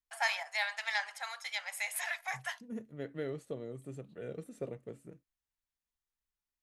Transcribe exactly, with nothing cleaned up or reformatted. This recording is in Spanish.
Lo sabía, realmente me lo han dicho mucho y ya me sé esa respuesta. Me, me gustó, me gusta esa, me gusta esa respuesta.